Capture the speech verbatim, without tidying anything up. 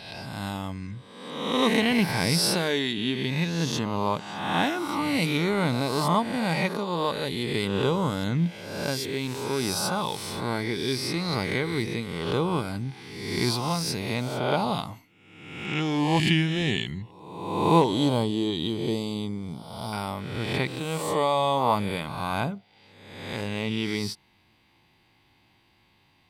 Um... Okay, so you've been hitting the gym a lot. I'm kind of hearing that there's not been a heck of a lot that you've been doing that's been for yourself. Like, it, it seems like everything you're doing is once again for Bella. What do you mean? Well, you know, you, you've been um, protecting her from one vampire, and then you've been